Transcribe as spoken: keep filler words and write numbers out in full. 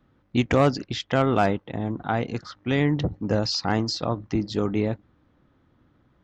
It was starlight, and I explained the signs of the zodiac.